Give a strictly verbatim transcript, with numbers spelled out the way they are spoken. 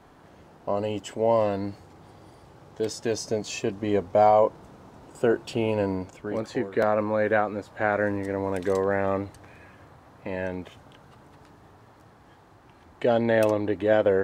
on each one. This distance should be about thirteen and three quarters. Once you've got them laid out in this pattern, you're going to want to go around and gun nail them together.